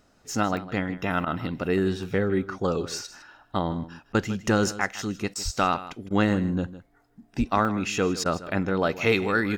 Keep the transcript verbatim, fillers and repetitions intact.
it's not like bearing down on him, but it is very close. Um, but he does actually get stopped when the army shows up and they're like, hey, where are you